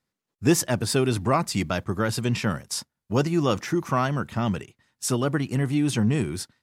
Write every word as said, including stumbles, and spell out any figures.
This episode is brought to you by Progressive Insurance. Whether you love true crime or comedy, celebrity interviews or news,